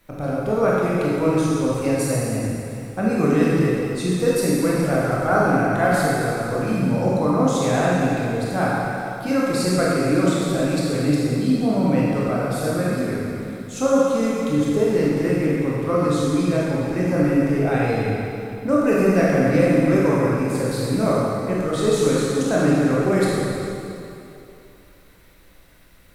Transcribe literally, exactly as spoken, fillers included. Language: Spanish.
para todo aquel que pone su confianza en Él. Amigo oyente, si usted se encuentra atrapado en la cárcel del alcoholismo o conoce a alguien que lo está, quiero que sepa que Dios está listo en este mismo momento para hacerle libre. Solo quiere que usted le entregue el control de su vida completamente a Él. No pretenda cambiar y luego rendirse al Señor. El proceso es justamente lo opuesto.